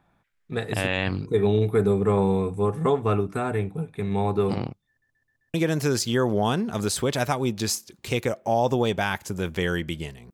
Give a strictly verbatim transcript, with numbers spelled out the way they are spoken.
Beh, Um, sicuramente comunque dovrò, vorrò valutare in qualche modo. mm. We get into this year one of the Switch, I thought we'd just kick it all the way back to the very beginning.